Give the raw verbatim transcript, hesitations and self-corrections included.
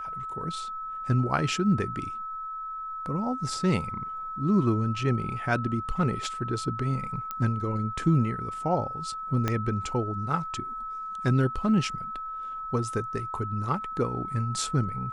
of course, and why shouldn't they be? But all the same, Lulu and Jimmy had to be punished for disobeying and going too near the falls when they had been told not to, and their punishment was that they could not go in swimming